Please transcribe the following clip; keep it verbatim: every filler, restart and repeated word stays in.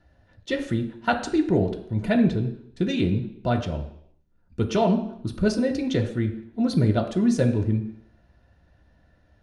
Geoffrey had to be brought from Kennington to the inn by John, but John was personating Geoffrey and was made up to resemble him.